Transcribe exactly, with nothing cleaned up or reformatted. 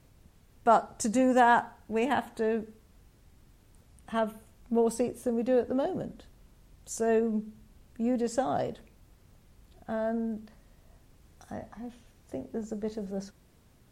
But to do that, we have to have more seats than we do at the moment. So you decide. And I, I think there's a bit of this